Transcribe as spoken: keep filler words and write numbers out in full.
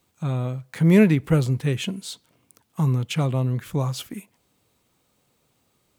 uh, community presentations on the child honoring philosophy.